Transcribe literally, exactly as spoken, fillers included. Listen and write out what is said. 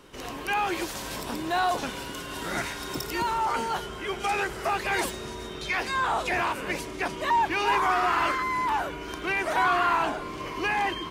No, you... No! You... No! You motherfuckers! Get, no! Get off me! You leave her alone! Leave her alone! Lynn!